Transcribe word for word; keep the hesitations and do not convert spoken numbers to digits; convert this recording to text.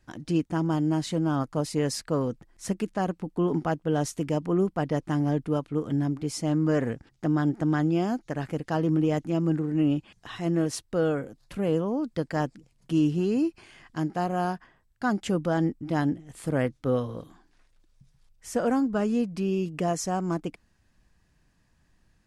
di Taman Nasional Kosciuszko sekitar pukul empat belas tiga puluh pada tanggal dua puluh enam Desember. Teman-temannya terakhir kali melihatnya menuruni Hainspur Trail dekat Gihee antara Kanchoban dan Thredbo. Seorang bayi di Gaza mati